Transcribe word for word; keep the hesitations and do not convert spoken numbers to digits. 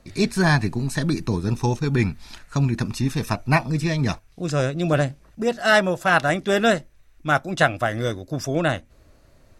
Ít ra thì cũng sẽ bị tổ dân phố phê bình, không thì thậm chí phải phạt nặng ấy chứ anh nhỉ? Ôi trời, nhưng mà này, biết ai mà phạt anh Tuyến ơi, mà cũng chẳng phải người của khu phố này.